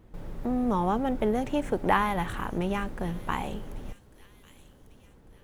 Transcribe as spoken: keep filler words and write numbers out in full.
หมอว่ามันเป็นเรื่องที่ฝึกได้แหละค่ะไม่ยากเกินไป